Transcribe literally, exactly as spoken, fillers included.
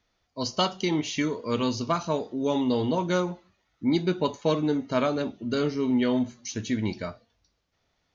Ostatkiem sił rozwahał ułomną nogę, niby potwornym taranem uderzył nią w przeciwnika.